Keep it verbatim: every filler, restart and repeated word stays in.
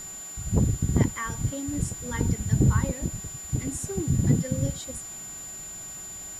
The alchemist lighted the fire, and soon a delicious